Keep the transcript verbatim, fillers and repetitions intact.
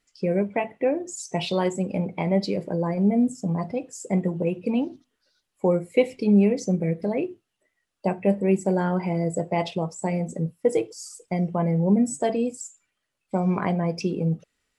chiropractor specializing in energy of alignment, somatics, and awakening for fifteen years in Berkeley. Doctor Theresa Lau has a Bachelor of Science in Physics and one in Women's Studies from M I T in